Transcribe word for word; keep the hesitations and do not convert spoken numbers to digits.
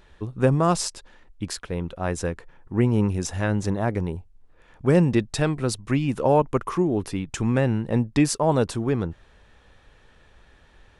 "There must," exclaimed Isaac, wringing his hands in agony. "When did Templars breathe aught but cruelty to men and dishonor to women?"